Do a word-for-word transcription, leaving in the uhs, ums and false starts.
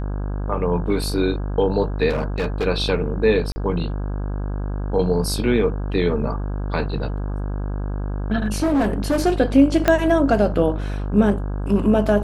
あの、ブースを持ってややってらっしゃるので、そこに訪問するよっていうような感じになってます。あ、そうなんです。そうすると展示会なんかだと、まあ、また